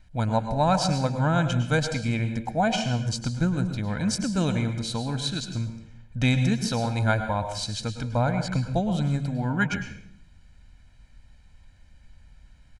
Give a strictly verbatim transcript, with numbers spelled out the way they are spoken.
When Laplace and Lagrange investigated the question of the stability or instability of the solar system, they did so on the hypothesis that the bodies composing it were rigid.